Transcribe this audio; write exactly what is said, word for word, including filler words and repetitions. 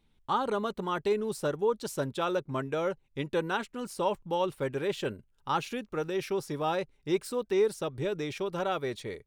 આ રમત માટેનું સર્વોચ્ચ સંચાલક મંડળ ઇન્ટરનેશનલ સોફ્ટબોલ ફેડરેશન આશ્રિત પ્રદેશો સિવાય એકસો તેર સભ્ય દેશો ધરાવે છે.